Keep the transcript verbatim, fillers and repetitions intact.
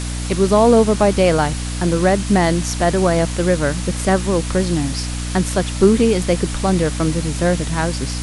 It was all over by daylight, and the red men sped away up the river with several prisoners, and such booty as they could plunder from the deserted houses.